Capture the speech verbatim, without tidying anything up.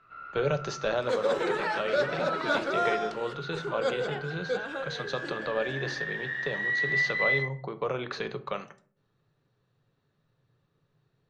Pöörates tähelepanu detailidele, kui tihti on käidud hoolduses, margiesinduses, kas on sattunud avariidesse või mitte ja muud sellist saab aimu, kui korralik sõiduk on.